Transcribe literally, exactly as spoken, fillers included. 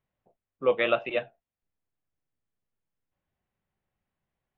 lo que él hacía.